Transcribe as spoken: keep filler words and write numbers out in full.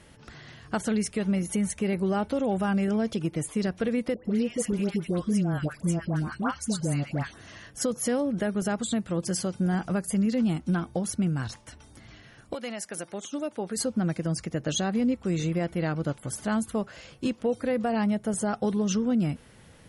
Австралискиот медицински регулатор оваа недела ќе ги тестира првите триесет илјади дози на вакцината на AstraZeneca со цел да го започне процесот на вакцинирање на осми март. Од денеска започнува пописот на македонските државјани кои живеат и работат во странство и покрај барањата за одложување